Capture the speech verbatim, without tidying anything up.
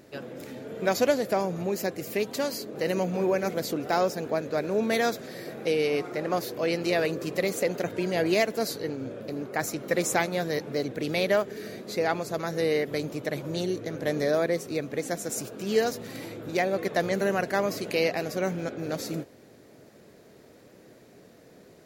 Nosotros estamos muy satisfechos, tenemos muy buenos resultados en cuanto a números, eh, tenemos hoy en día veintitrés centros PYME abiertos, en, en casi tres años de, del primero llegamos a más de veintitrés mil emprendedores y empresas asistidos, y algo que también remarcamos y que a nosotros no, nos